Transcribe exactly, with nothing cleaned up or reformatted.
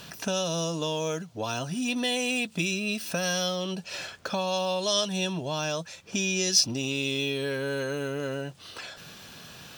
the Lord while he may be found. Call on him while he is near.